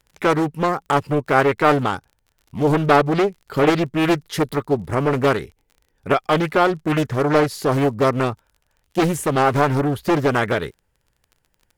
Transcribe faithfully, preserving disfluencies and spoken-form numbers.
का रूपमा आफ्नो कार्यकालमा मोहनबाबुले खडेरी पीडित क्षेत्रको भ्रमण गरे र अनिकाल पीडितहरूलाई सहयोग गर्न केही समाधानहरू सिर्जना गरे।